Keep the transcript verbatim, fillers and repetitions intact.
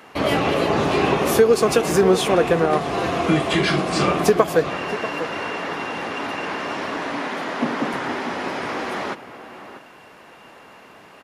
Fais ressentir tes émotions à la caméra. C'est parfait.